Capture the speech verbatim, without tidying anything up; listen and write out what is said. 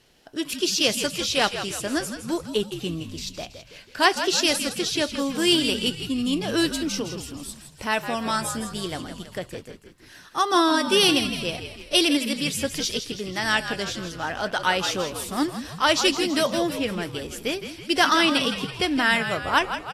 Üç kişiye satış yaptıysanız bu etkinlik işte. Kaç kişiye satış yapıldığı ile etkinliğini ölçmüş olursunuz. Performansını değil ama dikkat edin. Ama diyelim ki elimizde bir satış ekibinden arkadaşımız var. Adı Ayşe olsun. Ayşe günde on firma gezdi. Bir de aynı ekipte Merve var.